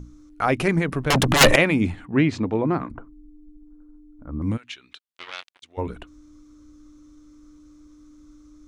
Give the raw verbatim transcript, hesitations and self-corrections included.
I came here prepared to pay any reasonable amount. And the merchant drew out his wallet.